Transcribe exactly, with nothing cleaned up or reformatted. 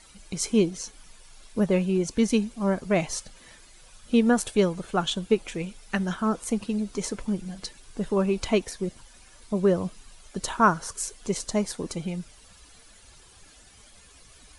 is his, whether he is busy or at rest. He must feel the flush of victory and the heart-sinking of disappointment before he takes with a will the tasks distasteful to him.